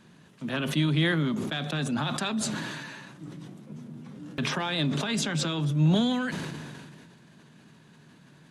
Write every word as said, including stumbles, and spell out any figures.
We've had a few here who have baptized in hot tubs. To try and place ourselves more